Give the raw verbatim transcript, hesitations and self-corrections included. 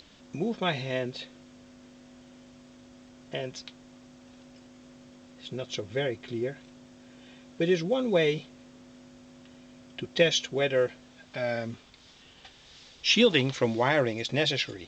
move my hand, and it's not so very clear, but it's one way to test whether um, shielding from wiring is necessary.